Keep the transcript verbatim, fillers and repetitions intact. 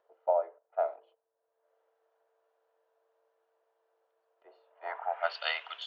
for five pounds. This vehicle has a good